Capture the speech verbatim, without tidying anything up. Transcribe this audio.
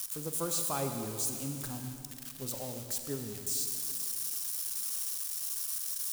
For the first five years, the income was all experience.